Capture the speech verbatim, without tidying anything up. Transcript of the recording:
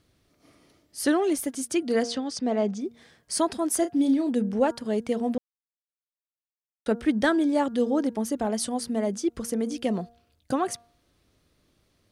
Selon les statistiques de l'assurance maladie, cent trente-sept millions de boîtes auraient été remboursées, soit plus d'un milliard d'euros dépensés par l'assurance maladie pour ces médicaments. Comment expliquer